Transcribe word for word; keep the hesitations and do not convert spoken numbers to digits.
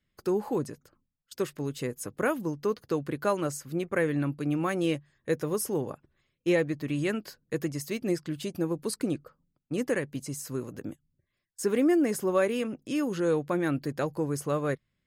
кто уходит. Что ж получается, прав был тот, кто упрекал нас в неправильном понимании этого слова. И абитуриент — это действительно исключительно выпускник. Не торопитесь с выводами. Современные словари и уже упомянутый толковый словарь